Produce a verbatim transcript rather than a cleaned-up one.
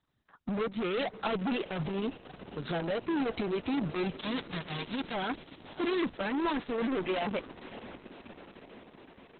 مجھے ابھی ابھی غلط یوٹیلیٹی بل کی ادائیگی کا ریفنڈ موصول ہو گیا ہے۔